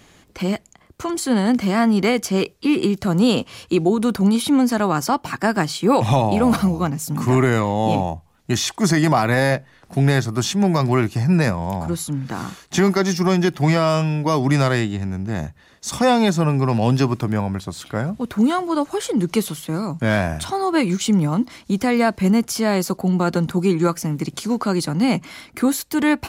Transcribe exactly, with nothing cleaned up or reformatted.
대, 품수는 대한일의 제일 일터니 이 모두 독립신문사로 와서 박아가시오. 어, 이런 광고가 났습니다. 그래요. 예. 십구 세기 말에 국내에서도 신문 광고를 이렇게 했네요. 그렇습니다. 지금까지 주로 이제 동양과 우리나라 얘기했는데 서양에서는 그럼 언제부터 명함을 썼을까요? 어, 동양보다 훨씬 늦게 썼어요. 네. 천오백육십 년 이탈리아 베네치아에서 공부하던 독일 유학생들이 귀국하기 전에 교수들을